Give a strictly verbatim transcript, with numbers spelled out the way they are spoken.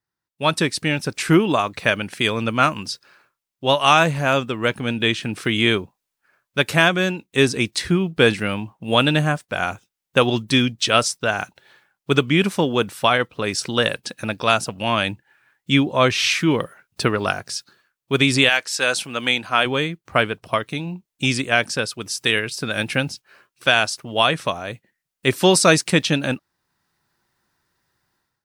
Want to experience a true log cabin feel in the mountains? Well, I have the recommendation for you. The cabin is a two-bedroom, one-and-a-half bath that will do just that. With a beautiful wood fireplace lit and a glass of wine, you are sure to relax. With easy access from the main highway, private parking, easy access with stairs to the entrance, fast Wi-Fi, a full-size kitchen, and